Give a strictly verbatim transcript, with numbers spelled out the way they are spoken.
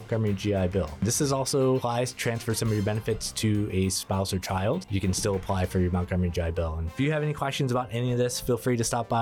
from your G I Bill. This is also applies to transfer some of your benefits to a spouse or child. You can still apply for your Montgomery G I Bill. And if you have any questions about any of this, feel free to stop by